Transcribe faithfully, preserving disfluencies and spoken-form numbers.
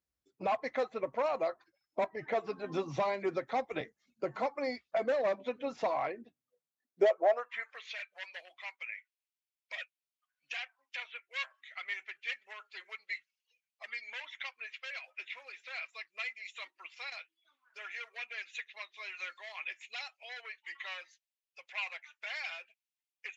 not because of the product, but because of the design of the company. The company, M L Ms are designed that one or two percent run the whole company. But that doesn't work. I mean, if it did work, they wouldn't be, I mean, most companies fail. It's really sad. It's like ninety some percent. They're here one day and six months later they're gone. It's not always because the product's bad. It's